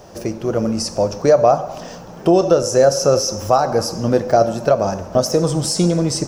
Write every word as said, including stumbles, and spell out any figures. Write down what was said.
Prefeitura Municipal de Cuiabá, todas essas vagas no mercado de trabalho. Nós temos um Cine Municipal